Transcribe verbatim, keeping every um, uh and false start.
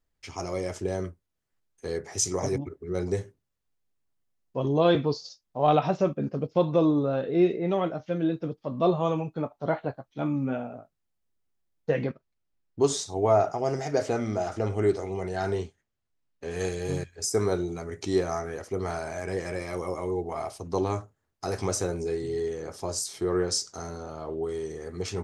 رشح على اي افلام، آه، بحيث الواحد والله يخرج من المال ده. والله بص، هو على حسب انت بتفضل ايه ايه نوع الافلام اللي انت بتفضلها، وانا ممكن اقترح لك افلام تعجبك. بص، هو هو انا بحب افلام افلام هوليوود عموما يعني. آه، مم. السينما الامريكيه يعني افلامها رايقه رايقه قوي قوي قوي، وبفضلها. عندك مثلا زي فاست فيوريوس وميشن